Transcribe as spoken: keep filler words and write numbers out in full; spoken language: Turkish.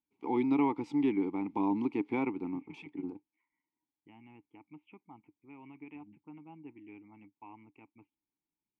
oyunlara bakasım geliyor. Yani bağımlılık yapıyor harbiden o şekilde. Yani evet, yapması çok mantıklı ve ona göre yaptıklarını ben de biliyorum. Hani bağımlılık yapması